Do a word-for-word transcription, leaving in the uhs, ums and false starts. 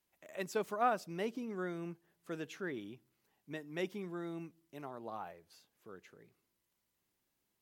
And so for us, making room for the tree meant making room in our lives for a tree.